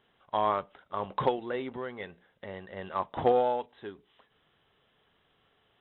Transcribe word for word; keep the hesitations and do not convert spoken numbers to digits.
are um, co-laboring and, and, and are called to